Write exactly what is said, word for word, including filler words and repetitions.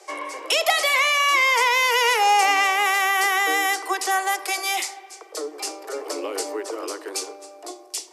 Idade kutala kenye. Allah ya kuita la kenye.